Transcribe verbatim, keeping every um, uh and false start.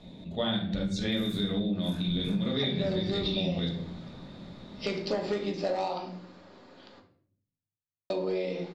quaranta zero zero uno il numero verde, trentacinque. Il trofeo sarà dove